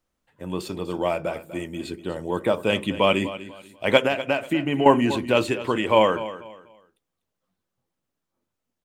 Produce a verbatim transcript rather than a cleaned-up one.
and listen to the Ryback theme music during workout. Thank you, buddy. I got that. That Feed Me More music does hit pretty hard.